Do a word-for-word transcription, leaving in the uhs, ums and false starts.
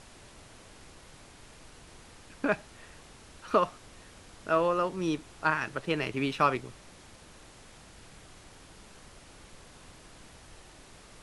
แล้วแล้วมีอาหารประเทศไหนที่พี่ชอบอีกไหม